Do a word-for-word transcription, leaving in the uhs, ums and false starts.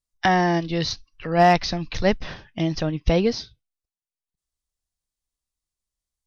and just drag some clip in Sony Vegas.